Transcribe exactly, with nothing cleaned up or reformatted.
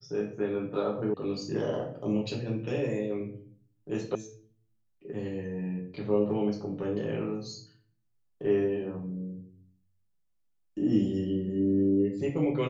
Este, en la entrada pues, conocí a, a mucha gente, eh, después, eh, que fueron como mis compañeros. eh, y sí, como que